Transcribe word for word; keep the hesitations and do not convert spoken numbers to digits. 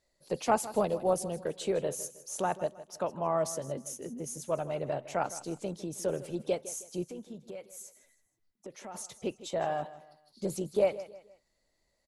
the trust point, it wasn't a gratuitous slap at Scott Morrison. It's, this is what I mean about trust. Do you think he sort of, he gets, do you think he gets the trust picture? Does he get